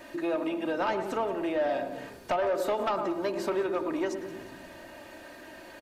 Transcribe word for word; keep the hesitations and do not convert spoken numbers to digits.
அப்படிங்கிறது தான் இஸ்ரோவுடைய தலைவர் சோம்நாத் இன்னைக்கு சொல்லியிருக்கக்கூடிய